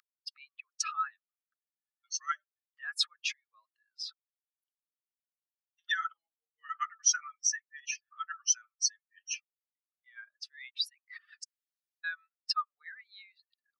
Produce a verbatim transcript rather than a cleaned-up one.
It's being your time. That's right. That's what true wealth is. Yeah, we're one hundred percent on the same page. one hundred percent on the same page. Yeah, it's very interesting. Um, Tom, where are you